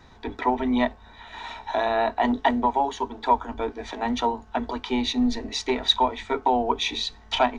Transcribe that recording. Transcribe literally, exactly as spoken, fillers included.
been proven yet. Uh, and, and we've also been talking about the financial implications and the state of Scottish football, which is trying to